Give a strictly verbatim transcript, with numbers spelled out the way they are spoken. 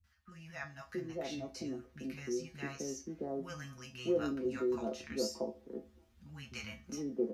who you have no connection to because you guys willingly gave up your cultures. We didn't.